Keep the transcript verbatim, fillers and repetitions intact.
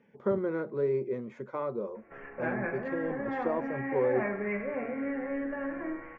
permanently in Chicago and became a self-employed